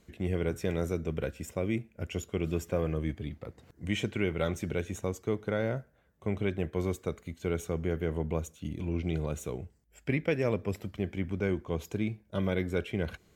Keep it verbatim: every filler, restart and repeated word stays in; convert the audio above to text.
knihe vracia nazad do Bratislavy a čoskoro dostáva nový prípad. Vyšetruje v rámci Bratislavského kraja, konkrétne pozostatky, ktoré sa objavia v oblasti lužných lesov. V prípade ale postupne pribúdajú kostry a Marek začína